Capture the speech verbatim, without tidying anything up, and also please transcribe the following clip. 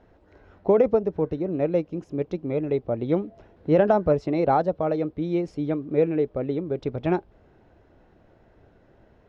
கூடைப்பந்து போட்டியில் நெல்லை Kings matric மேல்நிலைப் பள்ளியும் இரண்டாம் பரிசினை ராஜபாளையம் பிஏசிஎம் மேல்நிலைப் பள்ளியும் வெற்றி பெற்றன.